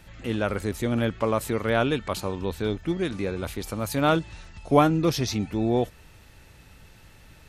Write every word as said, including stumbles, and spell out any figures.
en la recepción en el Palacio Real el pasado doce de octubre, el día de la fiesta nacional, cuando se situó